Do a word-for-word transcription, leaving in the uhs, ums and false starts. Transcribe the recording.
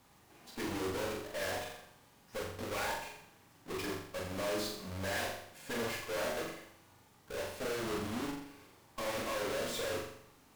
to look at the black, which is a nice matte finish graphic that I'll forward you on our website.